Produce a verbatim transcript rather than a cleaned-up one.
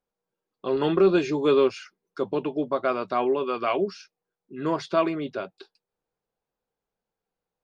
El nombre de jugadors que pot ocupar cada taula de daus no està limitat.